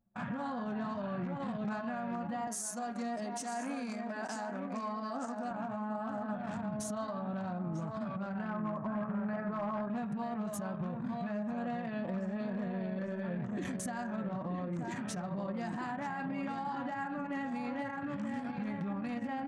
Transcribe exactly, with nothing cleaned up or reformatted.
منم دستای کریم اربابم سارم منم اون نگاه پرتب و مهره صحرای شبای حرم یادم نمیره میدونی دل